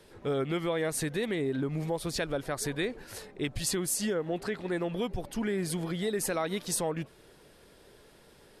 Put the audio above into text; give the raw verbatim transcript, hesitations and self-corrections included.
euh, ne veut rien céder, mais le mouvement social va le faire céder. Et puis c'est aussi euh, montrer qu'on est nombreux pour tous les ouvriers, les salariés qui sont en lutte.